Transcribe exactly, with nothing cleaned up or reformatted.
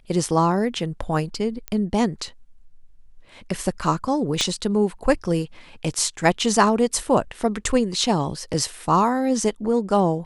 It is large and pointed and bent. If the cockle wishes to move quickly, it stretches out its foot from between the shelves as far as it will go,